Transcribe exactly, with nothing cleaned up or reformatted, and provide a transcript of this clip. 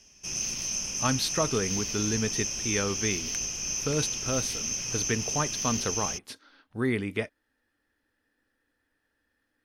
I'm struggling with the limited P O V. First person has been quite fun to write, really get